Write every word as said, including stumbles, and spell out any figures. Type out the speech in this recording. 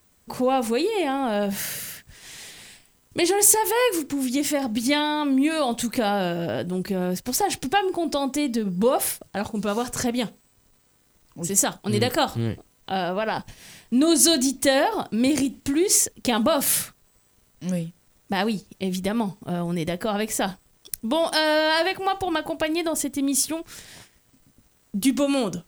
Quoi, voyez, hein euh... Mais je le savais que vous pouviez faire bien mieux, en tout cas. Euh, donc, euh, c'est pour ça, je peux pas me contenter de bof, alors qu'on peut avoir très bien. Oui. C'est ça, on mmh. est d'accord. Mmh. Euh, voilà. Nos auditeurs méritent plus qu'un bof. Oui. Bah oui, évidemment, euh, on est d'accord avec ça. Bon, euh, avec moi pour m'accompagner dans cette émission, du beau monde.